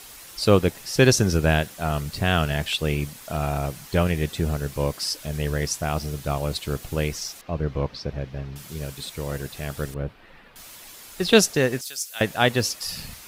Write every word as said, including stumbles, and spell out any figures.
So the citizens of that um, town actually uh, donated two hundred books, and they raised thousands of dollars to replace other books that had been, you know, destroyed or tampered with. It's just, it's just, I, I just,